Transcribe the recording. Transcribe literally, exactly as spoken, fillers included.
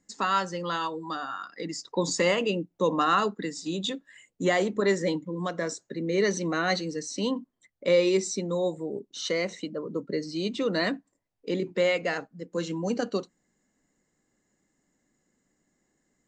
fazem lá uma... Eles conseguem tomar o presídio, e aí, por exemplo, uma das primeiras imagens, assim, é esse novo chefe do, do presídio, né? Ele pega, depois de muita tortura,